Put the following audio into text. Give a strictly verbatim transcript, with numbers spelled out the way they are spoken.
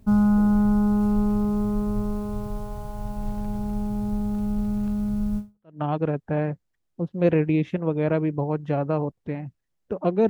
नाग रहता है, उसमें रेडिएशन वगैरह भी बहुत ज़्यादा होते हैं। तो अगर